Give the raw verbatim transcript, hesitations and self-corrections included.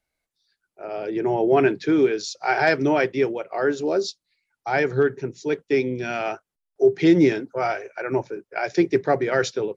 uh, you know, a one and two is, I have no idea what ours was. I have heard conflicting uh, opinion. Well, I, I don't know if it, I think they probably are still